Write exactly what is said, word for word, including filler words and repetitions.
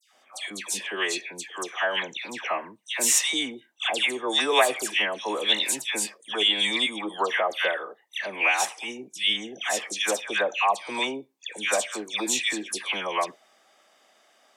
to consideration for retirement income. And C, I gave a real-life example of an instance where the annuity would work out better. And lastly, D, I suggested that optimally, investors wouldn't choose between a lump